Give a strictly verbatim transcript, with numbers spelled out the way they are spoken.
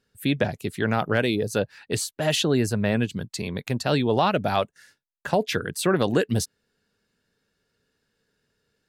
feedback if you're not ready, as a, especially as a management team. It can tell you a lot about culture. It's sort of a litmus.